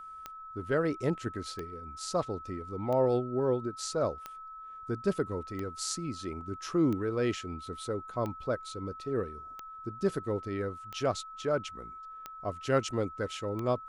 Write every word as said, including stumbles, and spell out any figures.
The very intricacy and subtlety of the moral world itself, the difficulty of seizing the true relations of so complex a material, the difficulty of just judgment, of judgment that shall not